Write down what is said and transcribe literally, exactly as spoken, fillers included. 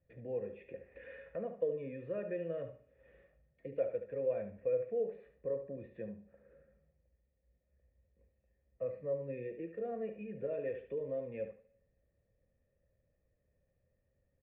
сборочке. Она вполне юзабельна. Итак, открываем Firefox, пропустим основные экраны и далее, что нам необходимо.